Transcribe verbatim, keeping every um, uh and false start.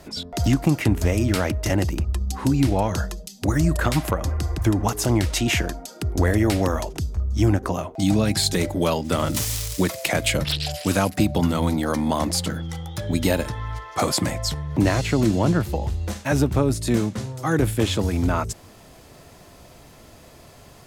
You can convey your identity, who you are, where you come from, through what's on your t-shirt. Wear your world. Uniqlo. You like steak well done, with ketchup, without people knowing you're a monster. We get it. Postmates. Naturally wonderful, as opposed to artificially not.